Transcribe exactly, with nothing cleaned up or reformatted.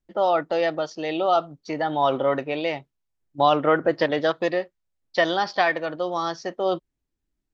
तो ऑटो या बस ले लो आप सीधा मॉल रोड के लिए। मॉल रोड पे चले जाओ, फिर चलना स्टार्ट कर दो वहां से। तो